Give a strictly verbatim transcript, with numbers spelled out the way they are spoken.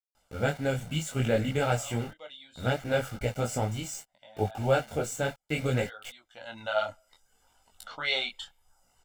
vingt-neuf bis rue de la Libération, vingt-neuf quatre cent dix, au cloître Saint-Thégonnec.